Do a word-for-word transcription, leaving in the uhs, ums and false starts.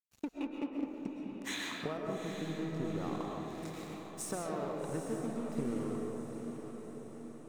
Welcome to season two, y'all. So, this is season two.